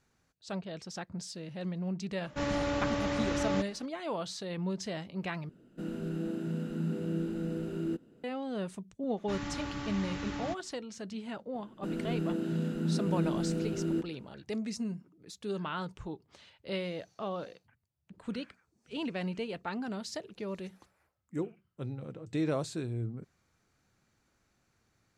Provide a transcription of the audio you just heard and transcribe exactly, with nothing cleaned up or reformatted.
Sådan kan jeg altså sagtens uh, have med nogle af de der bankpapirer, som, uh, som jeg jo også uh, modtager en gang. Lavede Forbrugerrådet Tænk en, en oversættelse af de her ord og begreber, som volder os flest problemer. Dem vi sådan støder meget på. Uh, og kunne det ikke egentlig være en idé, at bankerne også selv gjorde det? Jo, og, og det er da også... Øh